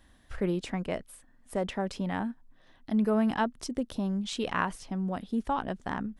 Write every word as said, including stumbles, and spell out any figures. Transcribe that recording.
"Pretty trinkets," said Troutina, and going up to the king she asked him what he thought of them.